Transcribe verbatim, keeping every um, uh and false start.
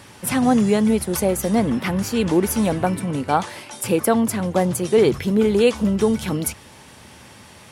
상원위원회 조사에서는 당시 모리슨 연방총리가 재정장관직을 비밀리에 공동 겸직